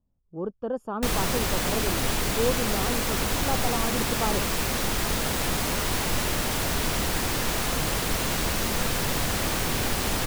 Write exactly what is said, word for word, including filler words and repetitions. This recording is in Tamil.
ஒருத்தர் சாமி பார்த்து இப்ப வரவில்லை. கோவில்னா இப்ப சுற்றுலாத்தலம் ஆகிருக்கு பாரு.